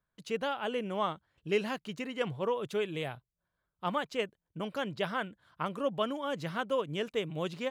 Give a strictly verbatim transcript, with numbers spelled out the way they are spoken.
ᱪᱮᱫᱟᱜ ᱟᱞᱮ ᱱᱚᱶᱟ ᱞᱮᱞᱦᱟ ᱠᱤᱪᱨᱤᱡ ᱮᱢ ᱦᱚᱨᱚᱜ ᱚᱪᱚᱭᱮᱫ ᱞᱮᱭᱟ ? ᱟᱢᱟᱜ ᱪᱮᱫ ᱱᱚᱝᱠᱟᱱ ᱡᱟᱦᱟᱱ ᱟᱸᱜᱨᱚᱯ ᱵᱟᱹᱱᱩᱜᱼᱟ ᱡᱟᱦᱟᱸ ᱫᱚ ᱧᱮᱞᱛᱮ ᱢᱚᱡ ᱜᱮᱭᱟ ?